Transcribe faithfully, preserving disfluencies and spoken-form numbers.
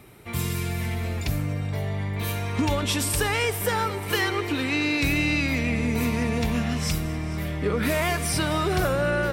Won't you say something, please? Your head's so high.